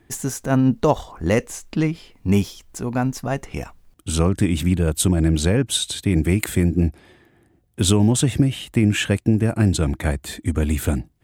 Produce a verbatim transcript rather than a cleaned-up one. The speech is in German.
ist es dann doch letztlich nicht so ganz weit her. Sollte ich wieder zu meinem Selbst den Weg finden, so muss ich mich den Schrecken der Einsamkeit überliefern.